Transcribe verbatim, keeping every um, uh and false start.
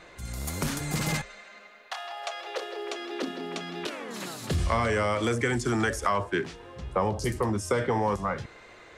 All right, y'all, let's get into the next outfit. I'm gonna pick from the second one right.